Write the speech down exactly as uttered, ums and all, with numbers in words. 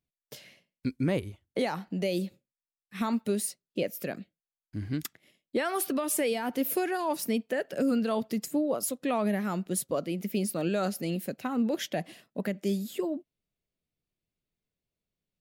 M- mig? Ja, dig. Hampus Hedström. Mm-hmm. Jag måste bara säga att i förra avsnittet, hundraåttiotvå, så klagade Hampus på att det inte finns någon lösning för tandborste och att det är jobb